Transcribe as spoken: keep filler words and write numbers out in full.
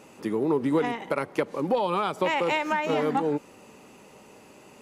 Uno di quelli eh. per acchiappare. Buono, eh, sto eh, per... eh, ma io... eh, buon...